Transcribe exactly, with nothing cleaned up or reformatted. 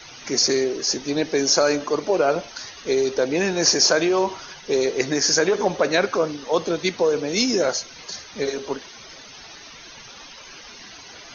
que se, se tiene pensada incorporar, eh, también es necesario, eh, es necesario acompañar con otro tipo de medidas, eh, porque